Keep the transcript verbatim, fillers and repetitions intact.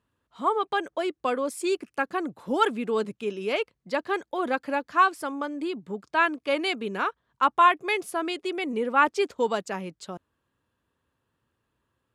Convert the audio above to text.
हम अपन ओहि पड़ोसीक तखन घोर विरोध केलियैक जखन ओ रखरखाव सम्बन्धी भुगतान कयने बिना अपार्टमेंट समितिमे निर्वाचित होबय चाहैत छल।